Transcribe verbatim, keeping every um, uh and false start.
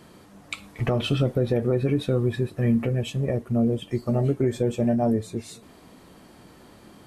It also supplies advisory services and internationally acknowledged economic research and analysis.